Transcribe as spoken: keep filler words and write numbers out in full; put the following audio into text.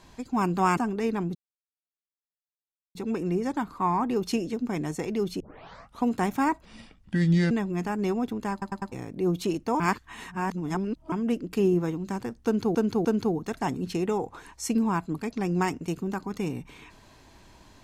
cách hoàn toàn rằng đây là một trong bệnh lý rất là khó điều trị chứ không phải là dễ điều trị, không tái phát. Tuy nhiên là người ta nếu mà chúng ta điều trị tốt, nhắm nắm định kỳ và chúng ta tuân thủ tuân thủ tuân thủ tất cả những chế độ sinh hoạt một cách lành mạnh thì chúng ta có thể